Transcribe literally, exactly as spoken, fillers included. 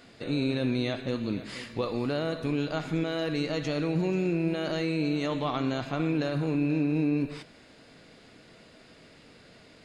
لم يحضن وأولاة الأحمال أجلهن أن يضعن حملهن